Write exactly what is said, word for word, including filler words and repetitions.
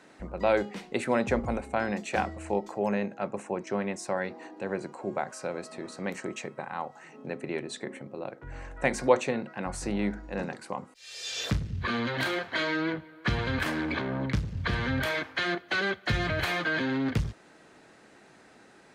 below. If you want to jump on the phone and chat before calling, uh, before joining, sorry, there is a callback service too, so make sure you check that out in the video description below. Thanks for watching, and I'll see you in the next one.